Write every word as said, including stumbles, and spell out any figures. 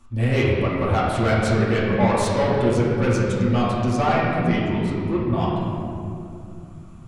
Nay, but perhaps you answer again, our sculptors at present do not design cathedrals, and would not.